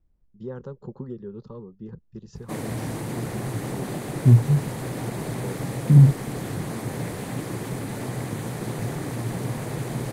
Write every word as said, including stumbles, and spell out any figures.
Bir yerden koku geliyordu, tamam mı? Bir, birisi havaya sıçrıyor. Hı hı. Orada. Hı.